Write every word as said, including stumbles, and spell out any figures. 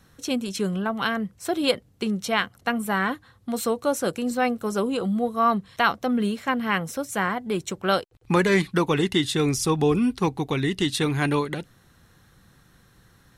Trên thị trường Long An xuất hiện tình trạng tăng giá, một số cơ sở kinh doanh có dấu hiệu mua gom, tạo tâm lý khan hàng sốt giá để trục lợi. Mới đây, đội quản lý thị trường số bốn thuộc Cục Quản lý Thị trường Hà Nội đã